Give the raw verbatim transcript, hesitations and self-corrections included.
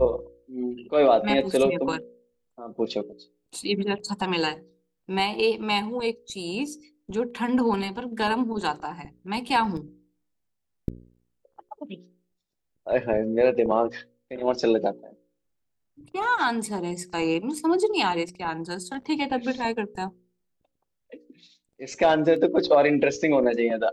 तो कोई बात मैं नहीं, चलो पूछती हूँ एक तुम। और। हाँ, पूछो कुछ। ये भी अच्छा था मिला है। मैं ए, मैं हूं एक चीज जो ठंड होने पर गर्म हो जाता है, मैं क्या हूँ? अरे हाय, मेरा दिमाग कहीं और चले जाता है। क्या आंसर है इसका? ये मुझे समझ नहीं आ रही इसके आंसर। चल ठीक है, तब भी ट्राई करते हैं। इसका आंसर तो कुछ और इंटरेस्टिंग होना चाहिए था।